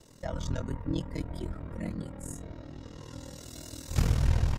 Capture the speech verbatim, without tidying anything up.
должно быть никаких границ.